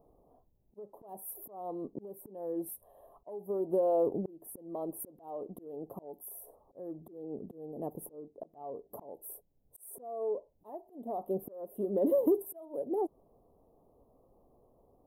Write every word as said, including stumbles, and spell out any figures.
requests from listeners over the weeks and months about doing cults, or doing doing an episode about cults. So I've been talking for a few minutes, so no.